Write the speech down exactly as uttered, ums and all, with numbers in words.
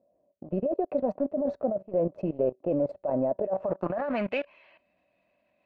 Diría yo que es bastante más conocida en Chile que en España, pero afortunadamente